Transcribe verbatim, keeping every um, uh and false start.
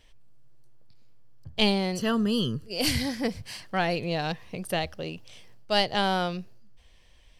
And tell me. Right, yeah, exactly. But um